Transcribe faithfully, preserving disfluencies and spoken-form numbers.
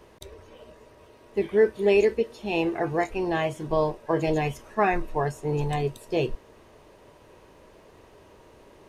The group later became a recognizable organized crime force in the United States.